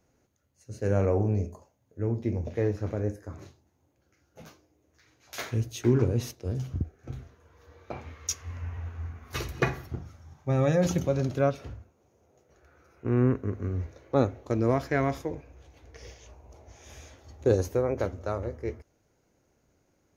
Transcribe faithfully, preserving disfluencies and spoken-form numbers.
Eso será lo único, lo último que desaparezca. Qué chulo esto, ¿eh? Bueno, voy a ver si puedo entrar. Mm, mm, mm. Bueno, cuando baje abajo. Pero esto me ha encantado, ¿eh? Que...